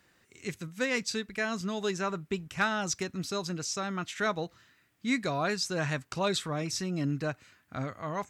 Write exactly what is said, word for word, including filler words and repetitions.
If the V eight supercars and all these other big cars get themselves into so much trouble, you guys that have close racing and uh, are, are